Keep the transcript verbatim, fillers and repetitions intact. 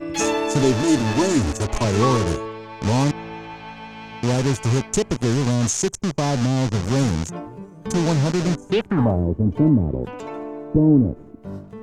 So they've made wins a priority. Long riders to hit typically around sixty-five miles of range to one hundred fifty miles on some models. Bonus.